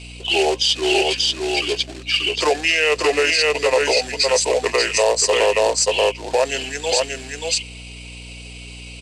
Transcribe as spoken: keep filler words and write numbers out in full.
Тромie, tromei, până la două mii cinci sute de lei la salariu, salariu. Bani în minus, bani în minus.